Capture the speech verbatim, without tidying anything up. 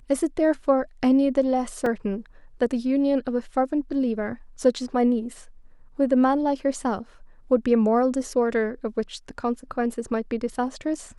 Is it therefore any the less certain that the union of a fervent believer, such as my niece, with a man like herself, would be a moral disorder of which the consequences might be disastrous?